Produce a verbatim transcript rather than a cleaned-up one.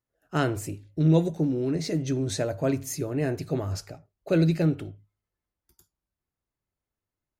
Anzi, un nuovo comune si aggiunse alla coalizione anti-comasca, quello di Cantù.